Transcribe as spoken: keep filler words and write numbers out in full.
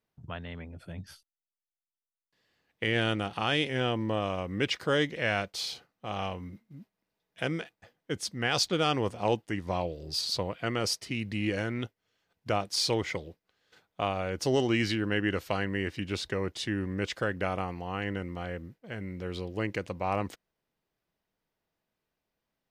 my naming of things. And I am uh, Mitch Craig at um, M. It's Mastodon without the vowels, so M S T D N dot social. Uh, it's a little easier maybe to find me if you just go to mitch craig dot online, and my and there's a link at the bottom.